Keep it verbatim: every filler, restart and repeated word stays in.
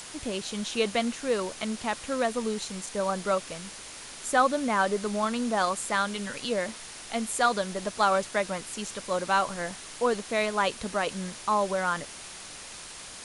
temptation she had been true and kept her resolution still unbroken. Seldom now did the warning bells sound in her ear, and seldom did the flower's fragrance cease to float about her, or the fairy light to brighten all whereon it